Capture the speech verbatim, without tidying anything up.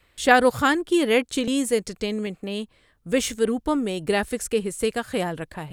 شاہ رخ خان کی red chillies entertainment نے وشوروپم میں گرافکس کے حصے کا خیال رکھا ہے۔